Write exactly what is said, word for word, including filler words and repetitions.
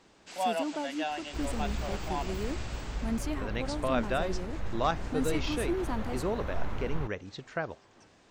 For the next five days, life for these sheep is all about getting ready to travel.